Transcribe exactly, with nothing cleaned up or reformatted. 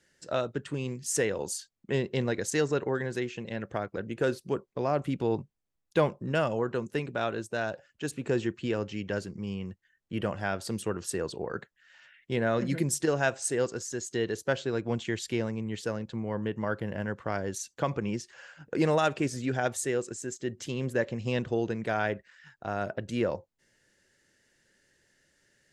uh, between sales in, in like a sales-led organization and a product-led, because what a lot of people don't know or don't think about is that just because you're P L G doesn't mean you don't have some sort of sales org. You know, mm-hmm. you can still have sales assisted, especially like once you're scaling and you're selling to more mid-market and enterprise companies. In a lot of cases, you have sales assisted teams that can handhold and guide uh, a deal.